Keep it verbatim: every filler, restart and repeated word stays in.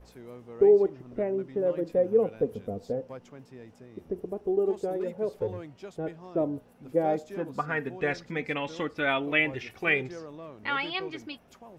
doing what you can each and every day. You don't think about that. You think about the little guy you're helping, not some guy sitting behind the desk making all sorts of outlandish claims. Now, I am just making